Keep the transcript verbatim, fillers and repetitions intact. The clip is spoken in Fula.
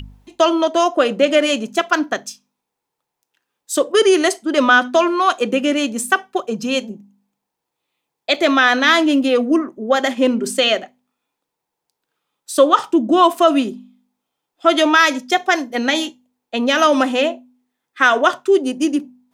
tolnoto koye degereji capantati so ɓuri lesɗude ma tolno e degereji sappo e jeeɗiɗi ete ma nange nge wul waɗa hendu seeɗa so waxtu goo fawi hojomaji capanɗe nayi e ñalawma he ha waxtuji ɗiɗi